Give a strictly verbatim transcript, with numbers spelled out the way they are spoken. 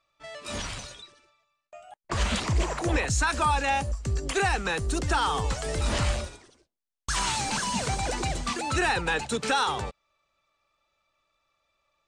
Começa agora Drama Total. Drama Total.